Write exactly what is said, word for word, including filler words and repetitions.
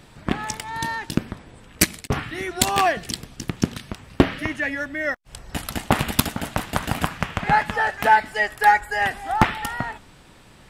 D one! T J, you're a mirror. Texas, Texas, Texas!